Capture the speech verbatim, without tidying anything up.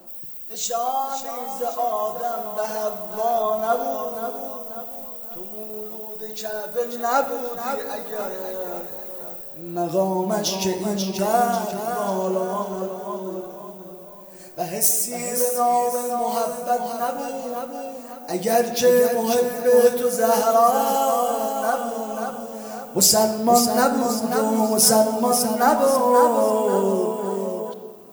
نشانی ز آدم به حوا نبود، تو مولود کعبه نبودی اگر مقامش که اینقدر بالا و حسی به نام محبت نبود اگر که محب تو زهرا نبود. مسلمان نبود و مسلمان نبود